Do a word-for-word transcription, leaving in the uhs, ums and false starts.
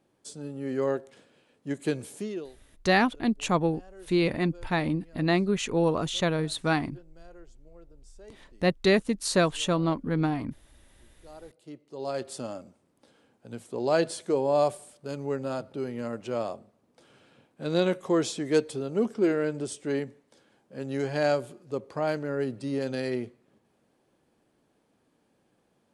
In New York, you can feel doubt and trouble, fear and pain, and anguish all are shadows vain. That death itself shall not remain. We've got to keep the lights on. And if the lights go off, then we're not doing our job. And then, of course, you get to the nuclear industry, and you have the primary D N A